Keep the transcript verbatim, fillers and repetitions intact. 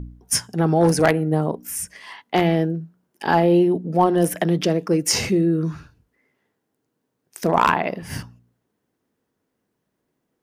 and I'm always writing notes. And I want us energetically to thrive.